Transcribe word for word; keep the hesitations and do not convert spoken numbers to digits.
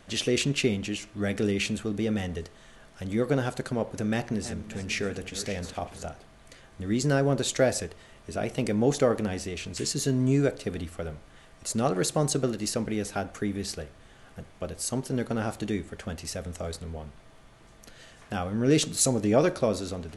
legislation changes, regulations will be amended, and you're going to have to come up with a mechanism to ensure that you stay on top of that. And the reason I want to stress it is I think in most organisations this is a new activity for them. It's not a responsibility somebody has had previously, but it's something they're going to have to do for twenty-seven thousand and one. Now, in relation to some of the other clauses under